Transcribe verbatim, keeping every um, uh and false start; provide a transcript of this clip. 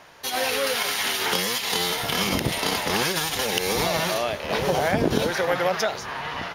Eh? Hai visto quante marciaste?